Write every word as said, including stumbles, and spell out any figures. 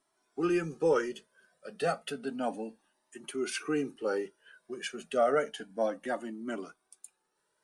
William Boyd adapted the novel into a screenplay which was directed by Gavin Miller.